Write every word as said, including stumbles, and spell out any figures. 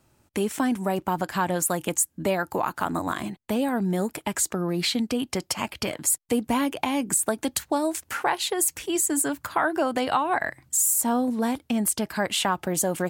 They find ripe avocados like it's their guac on the line. They are milk expiration date detectives. They bag eggs like the twelve precious pieces of cargo they are. So let Instacart shoppers over